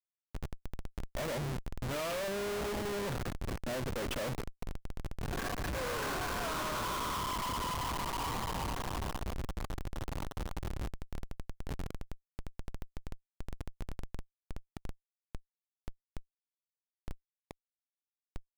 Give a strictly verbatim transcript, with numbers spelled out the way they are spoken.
Oh no! That was a great try.